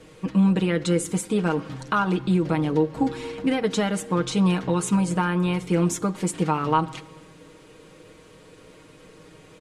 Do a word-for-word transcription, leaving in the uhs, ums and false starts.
Umbria Jazz Festival, ali i u Banja Luku, gde večeras počinje osmo izdanje filmskog festivala